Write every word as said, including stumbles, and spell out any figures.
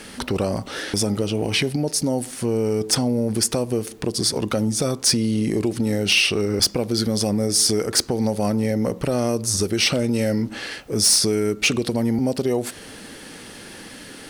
która zaangażowała się mocno w całą wystawę, w proces organizacji, również sprawy związane z eksponowaniem prac, z zawieszeniem, z przygotowaniem materiałów.